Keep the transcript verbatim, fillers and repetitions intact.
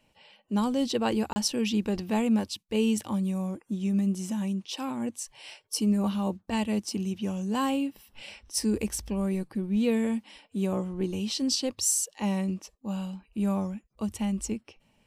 knowledge about your astrology, but very much based on your human design charts to know how better to live your life, to explore your career, your relationships, and, well, your authentic